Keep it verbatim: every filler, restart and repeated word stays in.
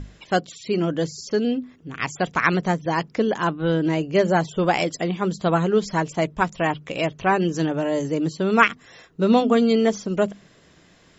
ፈትሲኖደስን ንዓሰርተ ዓመታት ዝኣክል ኣብ ናይ ገዛ ሱባኤ ጸኒሖም ዝተባህሉ ሳልሳይ ፓትርያርክ ኤርትራን ዝነበረ ዘይምስምማዕ ብመንጎኝነት ስምረት